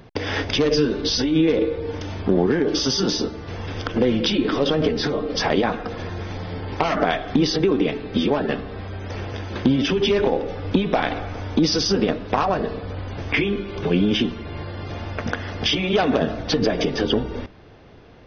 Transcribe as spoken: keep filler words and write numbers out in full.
截至十一月五日十四时，累计核酸检测采样二百一十六点一万人，已出结果一百一十四点八万人，均为阴性，其余样本正在检测中。